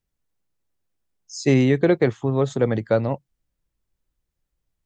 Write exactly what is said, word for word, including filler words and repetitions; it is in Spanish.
Sí, yo creo que el fútbol sudamericano